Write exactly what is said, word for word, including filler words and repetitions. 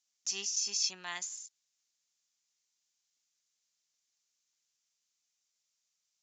実施します。